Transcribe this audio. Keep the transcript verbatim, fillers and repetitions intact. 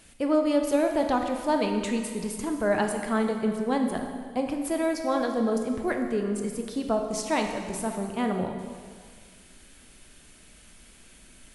It will be observed that Doctor Fleming treats the distemper as a kind of influenza, and considers one of the most important things is to keep up the strength of the suffering animal.